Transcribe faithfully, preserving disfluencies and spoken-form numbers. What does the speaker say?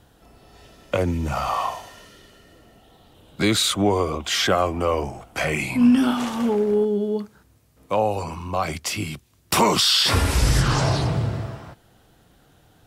And now, this world shall know pain. No. Almighty push!